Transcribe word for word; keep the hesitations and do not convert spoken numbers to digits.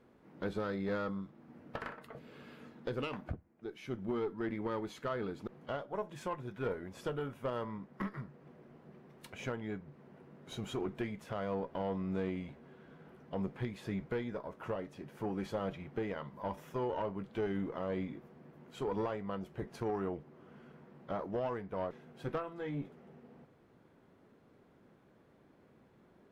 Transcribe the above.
as a um, as an amp that should work really well with scalers. Uh, what I've decided to do, instead of um, showing you some sort of detail on the on the P C B that I've created for this R G B amp, I thought I would do a sort of layman's pictorial uh, wiring diagram. So down the